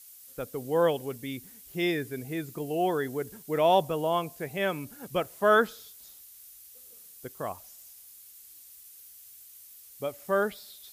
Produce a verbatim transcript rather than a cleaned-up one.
that the world would be His and His glory would, would all belong to Him. But first, the cross. But first,